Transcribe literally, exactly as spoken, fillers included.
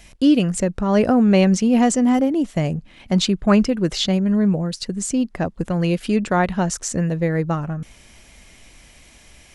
"Eating," said Polly. "Oh, Mamsie, he hasn't had anything." And she pointed with shame and remorse to the seed cup with only a few dried husks in the very bottom.